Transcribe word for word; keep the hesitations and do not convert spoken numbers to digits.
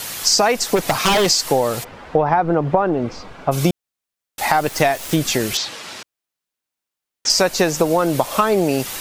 Sites with the highest score will have an abundance of these habitat features, such as the one behind me